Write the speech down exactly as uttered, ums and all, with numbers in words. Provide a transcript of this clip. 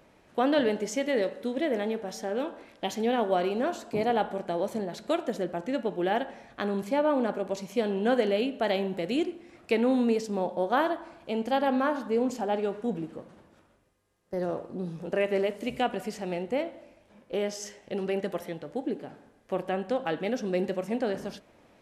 cuando el veintisiete de octubre del año pasado la señora Guarinos, que era la portavoz en las Cortes del Partido Popular, anunciaba una proposición no de ley para impedir que en un mismo hogar entrara más de un salario público. Pero Red Eléctrica, precisamente, es en un veinte por ciento pública. Por tanto, al menos un veinte por ciento de estos